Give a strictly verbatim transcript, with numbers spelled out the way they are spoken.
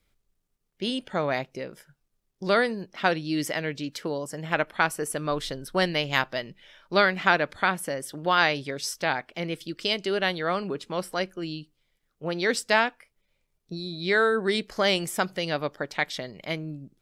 Be proactive. Learn how to use energy tools and how to process emotions when they happen. Learn how to process why you're stuck. And if you can't do it on your own, which most likely when you're stuck, you're replaying something of a protection. And